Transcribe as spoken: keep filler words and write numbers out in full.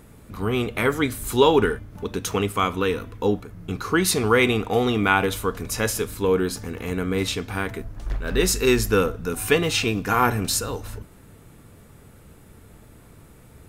Green every floater with the twenty-five layup open. Increasing rating only matters for contested floaters and animation package. Now this is the, the finishing god himself.